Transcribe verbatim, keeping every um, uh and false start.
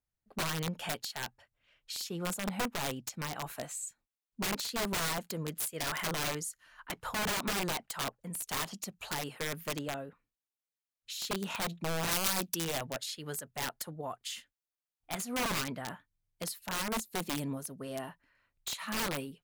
wine and catch-up, she was on her way to my office. Once she arrived and we'd said our hellos, I pulled out my laptop and started to play her a video. She had no idea what she was about to watch. As a reminder, as far as Vivian was aware, Charlie